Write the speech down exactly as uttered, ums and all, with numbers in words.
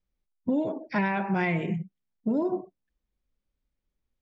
Who am I? Who